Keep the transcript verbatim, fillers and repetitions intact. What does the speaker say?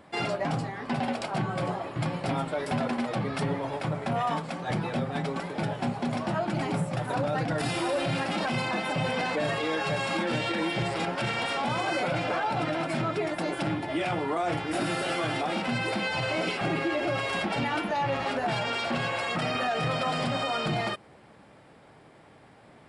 Go down there. No, I'm talking about making the whole coming dance, like the other night goes to that. That would be nice. I would like to have something like that. Here, that's here, right there, you can see him. Oh, there you go. You're going to come up here to say something? Yeah, we're right. We don't just have my mic. Announce that in the, in the,